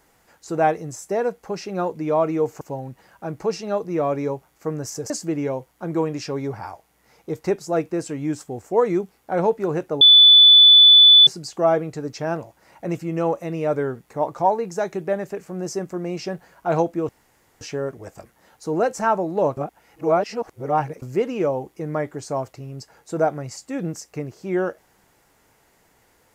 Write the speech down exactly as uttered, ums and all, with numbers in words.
so that instead of pushing out the audio from the phone, I'm pushing out the audio from the system. In this video, I'm going to show you how. If tips like this are useful for you, I hope you'll hit the like, subscribing to the channel. And if you know any other co colleagues that could benefit from this information, I hope you'll share it with them. So let's have a look at a video in Microsoft Teams so that my students can hear